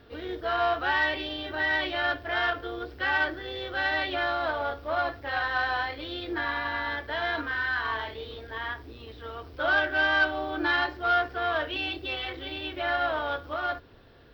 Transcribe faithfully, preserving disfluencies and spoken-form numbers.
Выговаривая правду, сказывая, под калина да малина. И шо кто же у нас в Совете живет, вот